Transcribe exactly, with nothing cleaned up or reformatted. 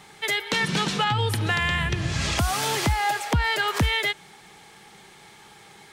Mister Postman.